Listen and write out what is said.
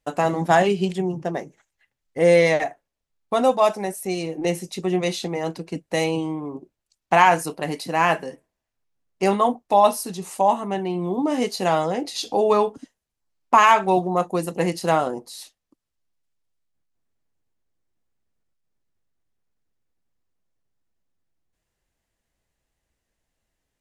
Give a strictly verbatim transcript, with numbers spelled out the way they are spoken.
tá? Não vai rir de mim também. É, quando eu boto nesse, nesse tipo de investimento que tem prazo para retirada, eu não posso de forma nenhuma retirar antes, ou eu pago alguma coisa para retirar antes?